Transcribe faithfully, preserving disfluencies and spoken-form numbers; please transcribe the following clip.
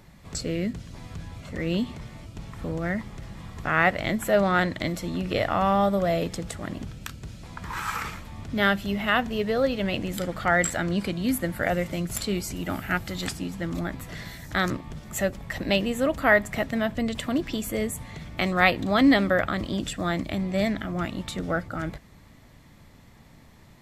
two, three, four, five, and so on until you get all the way to twenty. Now if you have the ability to make these little cards, um, you could use them for other things too, so you don't have to just use them once. Um, so make these little cards, cut them up into twenty pieces, and write one number on each one, and then I want you to work on